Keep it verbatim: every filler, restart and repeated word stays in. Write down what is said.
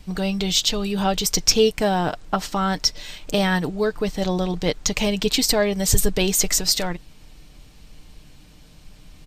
I'm going to show you how just to take a, a font and work with it a little bit to kind of get you started, and this is the basics of starting.